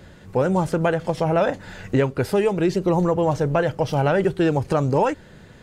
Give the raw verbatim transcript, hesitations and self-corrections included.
Podemos hacer varias cosas a la vez, y aunque soy hombre y dicen que los hombres no podemos hacer varias cosas a la vez, yo estoy demostrando hoy